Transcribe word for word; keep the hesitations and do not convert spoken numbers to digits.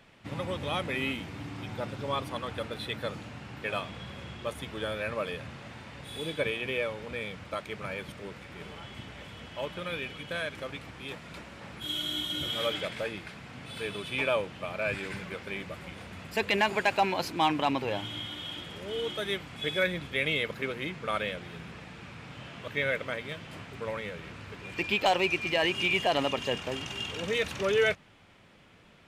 ਉਹਨਾਂ ਕੋਲ ਇਤਲਾਹ ਮਿਲੀ ਕਿ ਕੰਦ ਕੁਮਾਰ ਸਾਨੂੰ ਚੰਦਰ ਸ਼ੇਖਰ ਖੇੜਾ ਬਸਤੀ ਗੁਜਰਾਂ ਰਹਿਣ ਵਾਲੇ ਆ, ਉਹਦੇ ਘਰੇ ਜਿਹੜੇ ਆ ਉਹਨੇ ਪਟਾਕੇ ਬਣਾਏ ਸਟੋਰ ਕੀਤੇ। ਆ ਉੱਥੇ ਉਹਨਾਂ ਨੇ ਰੇਡ ਕੀਤਾ, ਰਿਕਵਰੀ ਕੀਤੀ ਹੈ, ਨਾਲ ਕਰਤਾ ਜੀ। ਅਤੇ ਦੋਸ਼ੀ ਜਿਹੜਾ ਉਹ ਫਰਾਰ ਹੈ ਜੀ, ਉਹਨੂੰ ਗ੍ਰਿਫਤਾਰੀ ਬਾਕੀ। ਸਰ ਕਿੰਨਾ ਕੁ ਪਟਾਕਾ ਸਮਾਨ ਬਰਾਮਦ ਹੋਇਆ? ਉਹ ਤਾਂ ਜੀ ਫਿਗਰ ਅਸੀਂ ਦੇਣੀ ਹੈ, ਵੱਖਰੀ ਵੱਖਰੀ ਬਣਾ ਰਹੇ ਹਾਂ ਜੀ, ਵੱਖਰੀਆਂ ਆਈਟਮਾਂ ਹੈਗੀਆਂ ਉਹ ਬਣਾਉਣੀ ਹੈ ਜੀ। ਅਤੇ ਕੀ ਕਾਰਵਾਈ ਕੀਤੀ ਜਾ ਰਹੀ, ਕੀ ਕੀ ਧਾਰਾਂ ਦਾ ਪਰਚਾ ਦਿੱਤਾ ਜੀ? ਉਹੀ ਐਕਸਪਲੋਜ਼ਿਵ